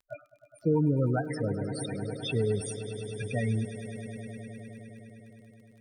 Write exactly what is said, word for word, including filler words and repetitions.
Formula Retro Racing, which is a game